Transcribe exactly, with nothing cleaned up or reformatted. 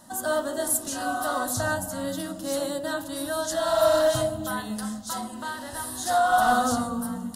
Over the speed, go as fast as you can after your journey.